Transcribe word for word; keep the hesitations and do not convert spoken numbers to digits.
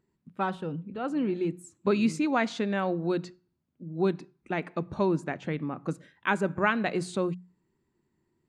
fashion. It doesn't relate. But you see why Chanel would would like oppose that trademark, because as a brand that is so